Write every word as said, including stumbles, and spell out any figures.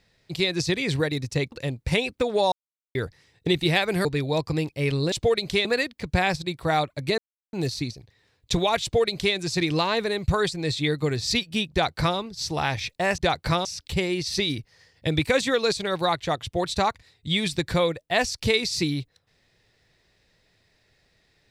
Kansas City is ready to take and paint the wall here. And if you haven't heard, we'll be welcoming a Sporting limited capacity crowd again this season. To watch Sporting Kansas City live and in person this year, go to SeatGeek.com slash S.com K C. And because you're a listener of Rock Chalk Sports Talk, use the code S K C